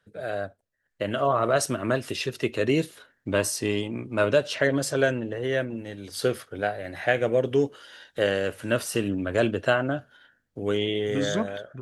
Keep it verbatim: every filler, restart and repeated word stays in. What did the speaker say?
آه، لان اه هبقى اسمع عملت شيفت كارير، بس ما بداتش حاجه مثلا اللي هي من الصفر، لا يعني حاجه برضو آه، في نفس المجال بتاعنا و بالظبط.